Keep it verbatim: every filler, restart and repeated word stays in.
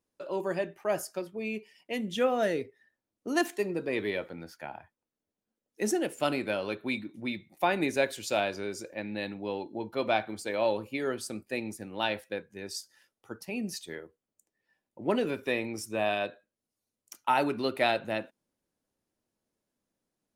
overhead press because we enjoy lifting the baby up in the sky. Isn't it funny though? Like we we find these exercises and then we'll we'll go back and say, oh, here are some things in life that this pertains to. One of the things that I would look at that